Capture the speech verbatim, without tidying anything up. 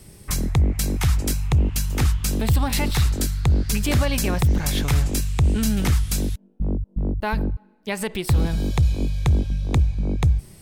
Вы сумасшедший? Где болит, я вас спрашиваю? Угу. Так, я записываю.